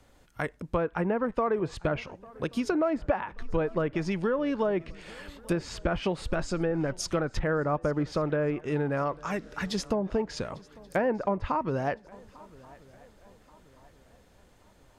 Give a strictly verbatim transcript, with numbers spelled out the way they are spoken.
I, but I never thought he was special. Like, he's a nice back, but, like, is he really, like, this special specimen that's going to tear it up every Sunday in and out? I, I just don't think so. And on top of that,